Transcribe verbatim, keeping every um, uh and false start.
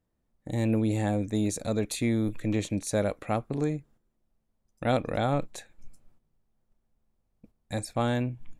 And we have these other two conditions set up properly. Route, route. That's fine.